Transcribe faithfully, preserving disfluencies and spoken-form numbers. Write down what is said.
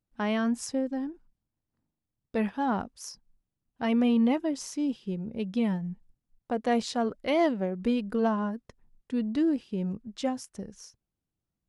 I answer them. Perhaps I may never see him again, but I shall ever be glad to do him justice.